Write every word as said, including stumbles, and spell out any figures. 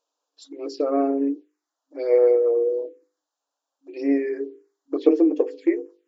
مثلا آه، دي بصورة المطففين.